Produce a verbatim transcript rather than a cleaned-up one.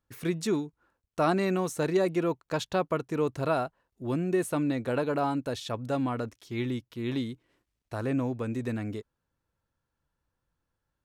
Fridge ತಾನೇನೋ ಸರ್ಯಾಗಿರೋಕ್ ಕಷ್ಟ ಪಡ್ತಿರೋ ಥರ ಒಂದೇ ಸಮ್ನೇ ಗಡಗಡಾಂತ ಶಬ್ದ ಮಾಡದ್ ಕೇಳಿ ಕೇಳಿ ತಲೆನೋವ್ ಬಂದಿದೆ ನಂಗೆ.